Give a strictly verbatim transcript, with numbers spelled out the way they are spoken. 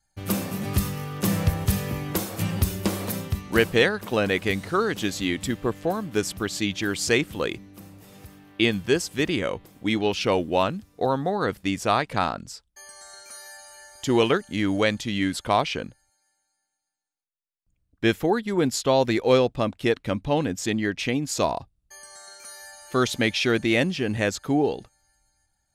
Repair Clinic encourages you to perform this procedure safely. In this video, we will show one or more of these icons to alert you when to use caution. Before you install the oil pump kit components in your chainsaw, first make sure the engine has cooled.